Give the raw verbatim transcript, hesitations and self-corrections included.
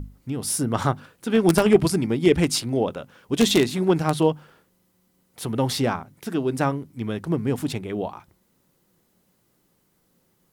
你有事吗？这篇文章又不是你们业配请我的。我就写信问他说，什么东西啊？这个文章你们根本没有付钱给我啊。